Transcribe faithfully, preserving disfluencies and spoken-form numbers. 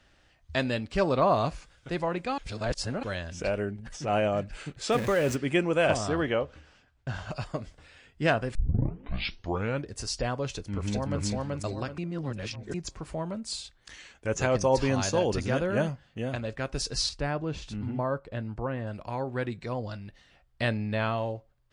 and then kill it off, they've already got that's in a brand. Saturn, Scion, sub-brands that begin with S. Uh, there we go. Um, yeah, they've brand. It's established. It's performance. Mm-hmm. Performance. Electri Miller needs performance. That's they how it's all being sold together. Isn't it? Yeah, yeah. And they've got this established mm-hmm. mark and brand already going, and now